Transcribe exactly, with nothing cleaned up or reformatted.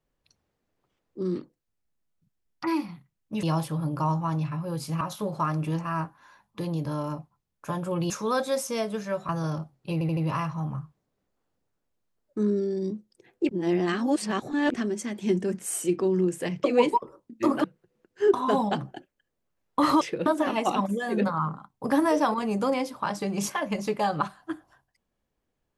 嗯，哎，你要求很高的话，你还会有其他速滑？你觉得它对你的专注力，除了这些，就是滑的业余业余爱好吗？嗯，一般的人啊，我啥话，他们夏天都骑公路赛，因为哦哦，车刚才还想滑雪。问呢，我刚才想问你，冬天去滑雪，你夏天去干嘛？